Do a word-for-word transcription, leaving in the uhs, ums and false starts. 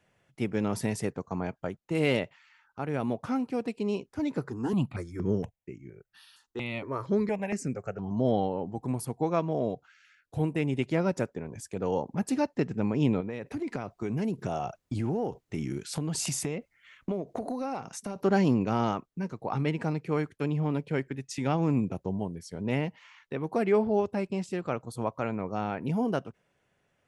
っていうの先生とかもやっぱいて、あるいはもう環境的にとにかく何か言おうっていう。で、まあ本業のレッスンとかでももう僕もそこがもう根底に出来上がっちゃってるんですけど、間違っててでもいいので、とにかく何か言おうっていうその姿勢、もうここがスタートラインがなんかこうアメリカの教育と日本の教育で違うんだと思うんですよね。で、僕は両方体験してるからこそ分かるのが、日本だと